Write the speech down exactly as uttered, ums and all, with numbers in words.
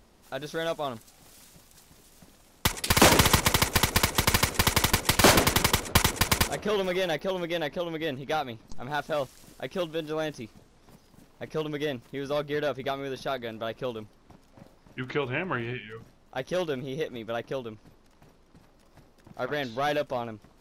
I just ran up on him. I killed him again, I killed him again, I killed him again. He got me. I'm half health. I killed Vigilante. I killed him again. He was all geared up. He got me with a shotgun, but I killed him. You killed him or he hit you? I killed him. He hit me, but I killed him. I nice. ran right up on him.